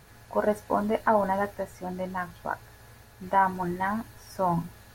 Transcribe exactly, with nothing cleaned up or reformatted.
Corresponde a una adaptación de Nanchuan "Da Mon Nan Song".